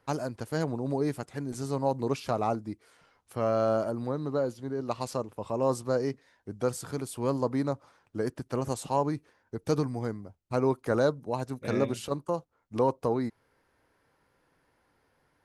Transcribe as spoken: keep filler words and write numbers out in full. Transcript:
حلقه انت فاهم، ونقوموا ايه فاتحين الازازه ونقعد نرش على العيال دي. فالمهم بقى يا زميلي ايه اللي حصل، فخلاص بقى ايه الدرس خلص ويلا بينا. لقيت التلاتة اصحابي ابتدوا المهمه، حلو الكلام، واحد فيهم كان لابس ايه. شنطه اللي هو الطويل.